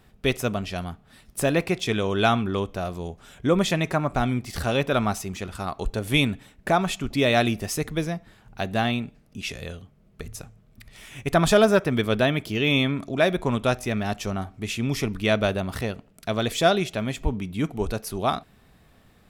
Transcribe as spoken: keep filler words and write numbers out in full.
פצע בנשמה. צלקת שלעולם לא תעבור. לא משנה כמה פעמים תתחרט על המעשים שלך, או תבין כמה שטותי היה להתעסק בזה, עדיין יישאר פצע. את המשל הזה אתם בוודאי מכירים, אולי בקונוטציה מעט שונה, בשימוש של פגיעה באדם אחר. אבל אפשר להשתמש פה בדיוק באותה צורה.